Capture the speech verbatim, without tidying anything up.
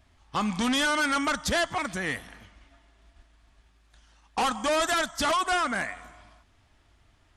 हम दुनिया में नंबर छह पर थे और दो हज़ार चौदह में